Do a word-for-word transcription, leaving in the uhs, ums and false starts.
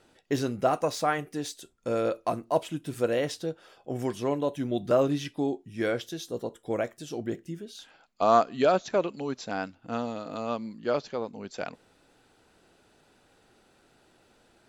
is een data scientist uh, een absolute vereiste om ervoor te zorgen dat uw modelrisico juist is, dat dat correct is, objectief is? Uh, juist gaat het nooit zijn. Uh, um, juist gaat het nooit zijn.